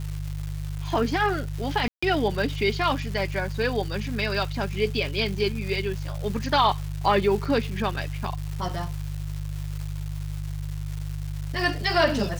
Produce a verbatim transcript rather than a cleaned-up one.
好像我反正因为我们学校是在这儿，所以我们是没有要票，直接点链接预约就行。我不知道啊、呃，游客需不需要买票？好的。那个那个整个